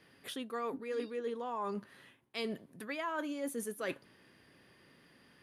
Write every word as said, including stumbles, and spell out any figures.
actually grow really, really long. And the reality is, is it's like,